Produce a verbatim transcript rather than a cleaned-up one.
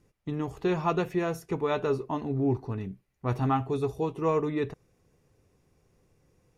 این نقطه هدفی است که باید از آن عبور کنیم و تمرکز خود را روی